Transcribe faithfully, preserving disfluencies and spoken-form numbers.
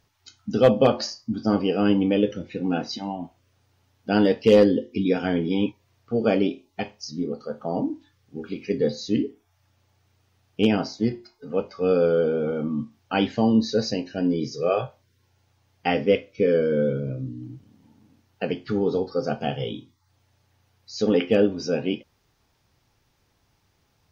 Dropbox vous enverra un email de confirmation dans lequel il y aura un lien pour aller activer votre compte. Vous cliquerez dessus et ensuite votre euh, iPhone se synchronisera avec, euh, avec tous vos autres appareils sur lesquels vous aurez